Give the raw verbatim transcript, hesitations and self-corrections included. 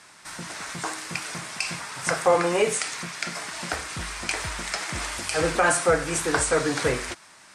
After four minutes, I will transfer this to the serving plate.